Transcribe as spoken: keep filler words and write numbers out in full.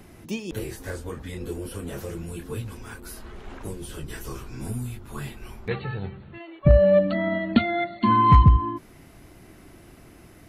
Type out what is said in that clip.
Di... Te estás volviendo un soñador muy bueno, Max. Un soñador muy bueno. Échaselo.